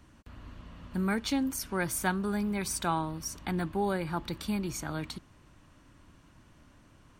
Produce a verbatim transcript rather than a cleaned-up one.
The merchants were assembling their stalls, and the boy helped a candy seller to